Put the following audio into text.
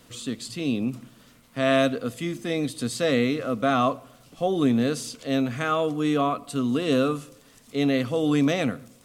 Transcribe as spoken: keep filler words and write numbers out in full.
sixteen, had a few things to say about holiness and how we ought to live in a holy manner.